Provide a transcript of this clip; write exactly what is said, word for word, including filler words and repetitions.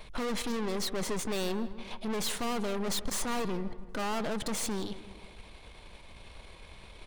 Polyphemus was his name, and his father was Poseidon, god of the sea.